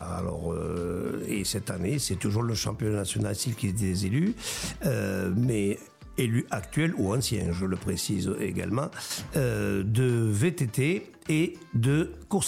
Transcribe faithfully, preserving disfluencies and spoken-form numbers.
Alors, euh, et cette année, c'est toujours le champion national qui est des élus, euh, mais élu actuel ou ancien, je le précise également, euh, de V T T et de course